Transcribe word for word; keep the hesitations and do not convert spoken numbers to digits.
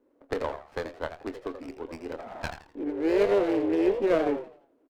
però senza questo tipo di gravità. Il vero rinvio